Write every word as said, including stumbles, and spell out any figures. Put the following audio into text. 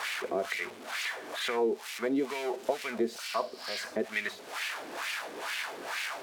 Okay. So when you go open this up as administrator,